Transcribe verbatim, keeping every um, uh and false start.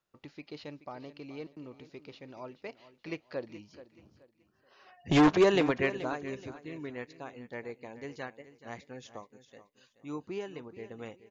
Notification पाने के लिए नोटिफिकेशन ऑल पे क्लिक कर दीजिए। यूपीएल लिमिटेड का ये पंद्रह मिनट्स का इंट्राडे कैंडल चार्ट है national stock exchange. UPL limited में